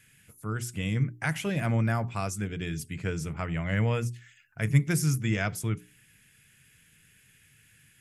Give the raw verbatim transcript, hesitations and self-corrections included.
first game. Actually, I'm now positive it is because of how young I was. I think this is the absolute